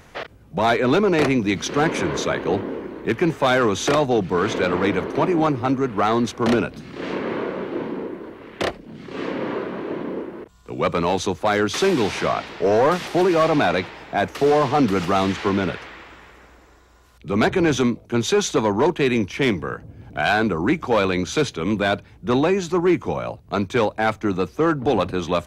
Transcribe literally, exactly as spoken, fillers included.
By eliminating the extraction cycle, it can fire a salvo burst at a rate of twenty-one hundred rounds per minute. The weapon also fires single shot or fully automatic at four hundred rounds per minute. The mechanism consists of a rotating chamber and a recoiling system that delays the recoil until after the third bullet has left